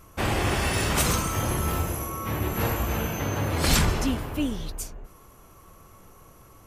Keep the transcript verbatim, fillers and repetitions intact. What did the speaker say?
Defeat.